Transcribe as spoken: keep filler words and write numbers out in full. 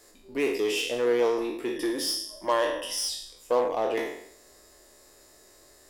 British and royally produced marques from other